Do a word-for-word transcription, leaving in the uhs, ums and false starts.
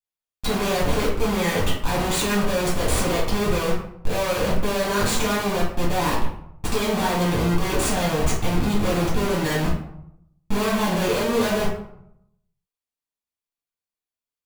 till they are fit for marriage, either serve those that sit at table, or, if they are not strong enough for that, stand by them in great silence, and eat what is given them. Nor have they any other